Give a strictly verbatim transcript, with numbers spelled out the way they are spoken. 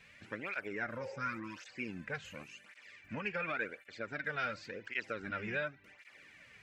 española, que ya roza los cien casos. Mónica Álvarez, se acercan las eh, fiestas de Navidad